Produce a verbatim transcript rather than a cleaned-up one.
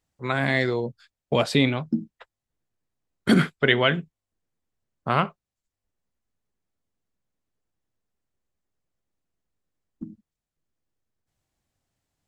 Fortnite o, o así, ¿no? Pero igual, ajá.